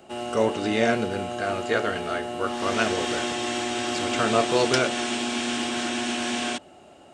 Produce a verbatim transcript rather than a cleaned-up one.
go to the end, and then down at the other end I worked on that a little bit. So turn it up a little bit.